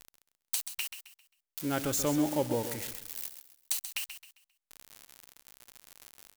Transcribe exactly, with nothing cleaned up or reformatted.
Ng'ato somo oboke.